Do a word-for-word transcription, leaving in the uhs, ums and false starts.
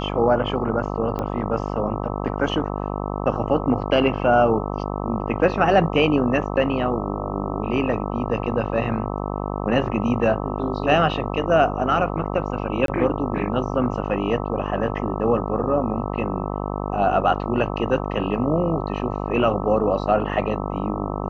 ولا شغل بس ولا ترفيه بس، هو انت بتكتشف ثقافات مختلفة وبتكتشف عالم تاني وناس تانية وليلة جديدة كده، فاهم، وناس جديدة، فاهم. عشان كده انا اعرف مكتب سفريات برضو بينظم سفريات ورحلات لدول بره، ممكن ابعتهولك كده تكلمه وتشوف ايه الاخبار واسعار الحاجات دي.